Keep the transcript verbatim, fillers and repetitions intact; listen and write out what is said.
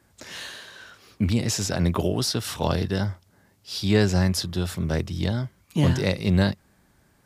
Mir ist es eine große Freude, hier sein zu dürfen bei dir. Ja. Und erinnere